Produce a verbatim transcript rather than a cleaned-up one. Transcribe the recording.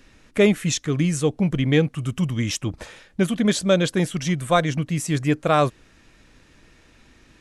Quem fiscaliza o cumprimento de tudo isto? Nas últimas semanas têm surgido várias notícias de atraso